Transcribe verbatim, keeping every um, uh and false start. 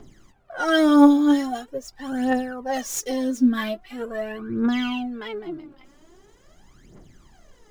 Oh, I love this pillow. This is my pillow. Mine, mine, mine, mine, mine.